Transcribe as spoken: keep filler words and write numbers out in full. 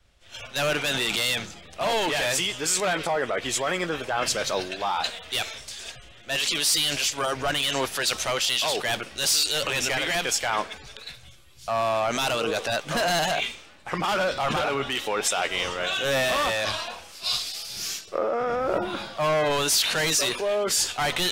That would have been the game. Oh, okay. Yeah, see, this is what I'm talking about. He's running into the down smash a lot. Yep. Imagine he was seeing him just running in for his approach and he's just oh. grabbing. This is uh, okay. He's the grab discount. Uh, Armada would have got that. Armada, Armada would be four stacking him, right? Yeah. Oh, yeah. Uh, oh, this is crazy. So close. All right, good.